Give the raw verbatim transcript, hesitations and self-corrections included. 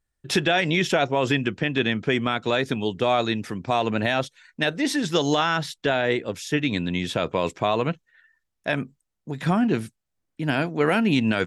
Today, New South Wales Independent M P Mark Latham will dial in from Parliament House. Now, this is the last day of sitting in the New South Wales Parliament, and we kind of, you know, we're only in November.